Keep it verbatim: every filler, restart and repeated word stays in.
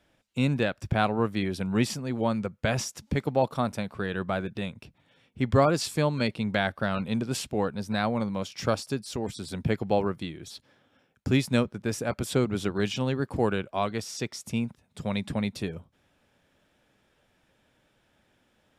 in-depth paddle reviews and recently won the Best Pickleball Content Creator by The Dink. He brought his filmmaking background into the sport and is now one of the most trusted sources in pickleball reviews. Please note that this episode was originally recorded August sixteenth, twenty twenty-two.